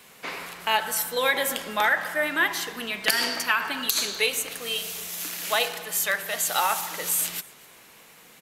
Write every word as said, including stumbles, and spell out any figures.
Uh, this floor doesn't mark very much. When you're done tapping, you can basically wipe the surface off because